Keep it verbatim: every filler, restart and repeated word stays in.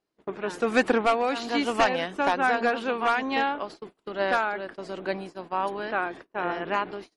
po prostu wytrwałości, zaangażowania, serca, tak, zaangażowania tych osób, które, tak. które to zorganizowały, tak, tak. radość